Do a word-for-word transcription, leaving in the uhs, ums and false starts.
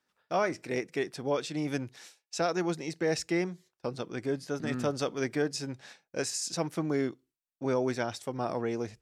Oh, he's great, great to watch. And even Saturday wasn't his best game. Turns up with the goods, doesn't he? Mm. Turns up with the goods. And it's something we we always asked for Matt O'Reilly